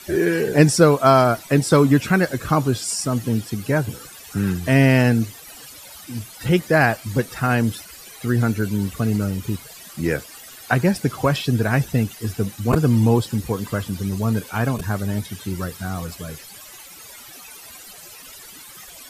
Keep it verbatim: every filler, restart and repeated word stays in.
Yeah. And so, uh, and so you're trying to accomplish something together, mm. and take that, but times three hundred twenty million people. Yeah. I guess the question that I think is the one of the most important questions, and the one that I don't have an answer to right now, is like,